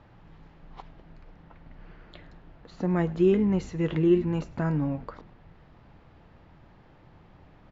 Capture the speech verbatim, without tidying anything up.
Самодельный сверлильный станок.